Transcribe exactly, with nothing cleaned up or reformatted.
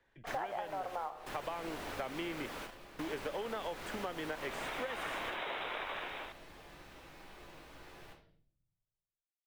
driven Thabang Dlamini, who is the owner of Tumamina Express.